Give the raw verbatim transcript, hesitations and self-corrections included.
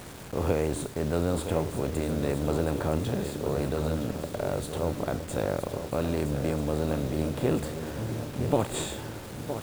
where it doesn't stop within the Muslim countries, or it doesn't uh, stop at uh, only being Muslim being killed, but